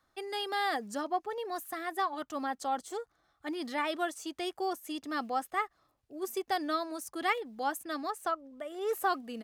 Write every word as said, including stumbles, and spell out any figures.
चेन्नईमा जब पनि म साझा अटोमा चढ्छु अनि ड्राइभरसितैको सिटमा बस्दा उसित नमुस्कुराई बस्न म सक्दै सक्दिनँ।